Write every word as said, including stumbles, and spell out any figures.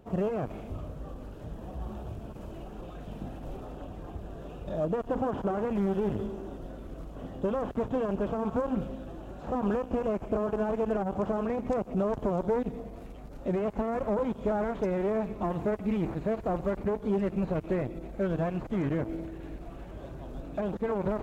krävs. Dette forslaget lyder: Det norske studentersamfunn samlet til ekstraordinær generalforsamling trettende oktober vedtar å ikke arrangere anført grisefest anført slutt i nitten sytti. Undertegnet styre. Ønsker noen fra